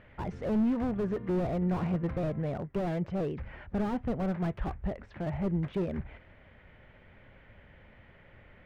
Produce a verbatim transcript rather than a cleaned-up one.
And you will visit there and not have a bad meal, guaranteed. But I think one of my top picks for a hidden gem